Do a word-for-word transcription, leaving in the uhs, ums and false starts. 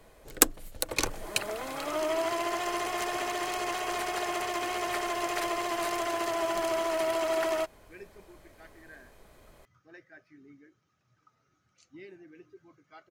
வெளிச்சம் போட்டு காட்டுகிற தொலைக்காட்சியில் நீங்கள் ஏன் இதை வெளிச்சம் போட்டு காட்ட